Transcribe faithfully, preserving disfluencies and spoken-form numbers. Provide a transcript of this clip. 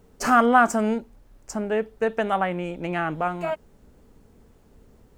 ฉันล่ะฉันฉันได้ได้เป็นอะไรในในงานบ้าง